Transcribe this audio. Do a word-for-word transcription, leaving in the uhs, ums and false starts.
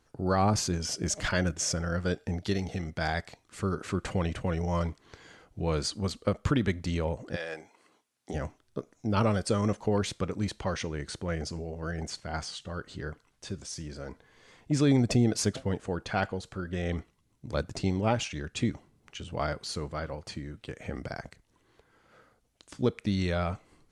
Ross is is kind of the center of it, and getting him back for, for twenty twenty-one was was a pretty big deal. And, you know, not on its own, of course, but at least partially explains the Wolverines' fast start here to the season. He's leading the team at six point four tackles per game, led the team last year too, which is why it was so vital to get him back. Flip the uh,